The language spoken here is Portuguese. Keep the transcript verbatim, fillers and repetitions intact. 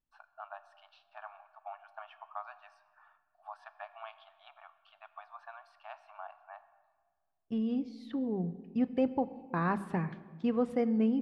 andar de skate era muito bom justamente por causa disso. Você pega um equilíbrio que depois você não esquece mais, né? Isso. E o tempo passa que você nem